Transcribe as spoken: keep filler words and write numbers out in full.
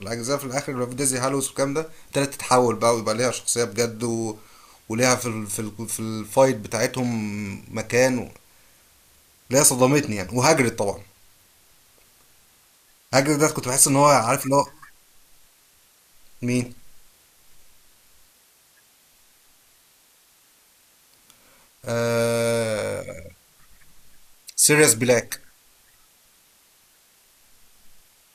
الاجزاء في الاخر اللي في ديزي هالوز والكلام ده ابتدت تتحول بقى ويبقى ليها شخصيه بجد و... وليها في ال... في ال... في الفايت بتاعتهم مكان و... اللي هي صدمتني يعني. وهاجرد طبعا، هاجرد ده كنت بحس ان هو عارف اللي هو مين. آه... سيريوس بلاك.